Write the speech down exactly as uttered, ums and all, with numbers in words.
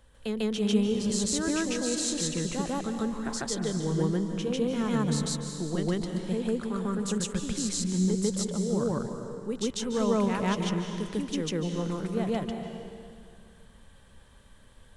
And Jane is a spiritual sister to that unprecedented woman, Jane Addams, who went to the Hague Conference for Peace in the midst of war, which heroic action the future will not forget.